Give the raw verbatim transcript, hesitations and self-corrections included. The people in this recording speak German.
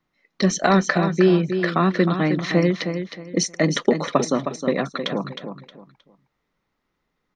Das A K W Grafenrheinfeld ist ein Druckwasserreaktor.